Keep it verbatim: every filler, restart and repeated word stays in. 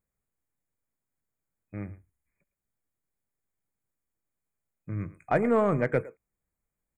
음. 음. 아니면 약간